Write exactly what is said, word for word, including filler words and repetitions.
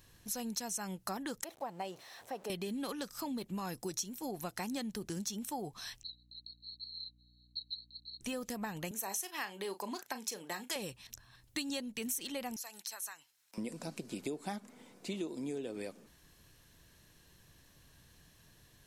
Doanh cho rằng có được kết quả này phải kể đến nỗ lực không mệt mỏi của chính phủ và cá nhân Thủ tướng Chính phủ. Tiêu theo bảng đánh giá xếp hạng đều có mức tăng trưởng đáng kể. Tuy nhiên, tiến sĩ Lê Đăng Doanh cho rằng những các cái chỉ tiêu khác, thí dụ như là việc